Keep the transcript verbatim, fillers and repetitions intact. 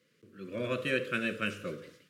Le Grand Raté est un prince